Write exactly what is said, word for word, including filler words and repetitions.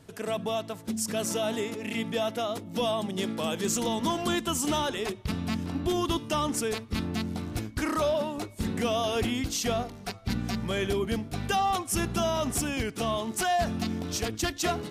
Акробатов сказали: ребята, вам не повезло. Но мы-то знали, будут танцы, кровь горяча. Мы любим танцы, танцы, танцы, ча-ча-ча.